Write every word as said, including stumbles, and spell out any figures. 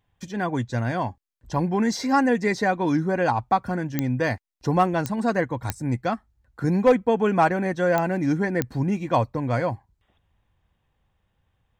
추진하고 있잖아요. 정부는 시한을 제시하고 의회를 압박하는 중인데 조만간 성사될 것 같습니까? 근거 입법을 마련해줘야 하는 의회 내 분위기가 어떤가요?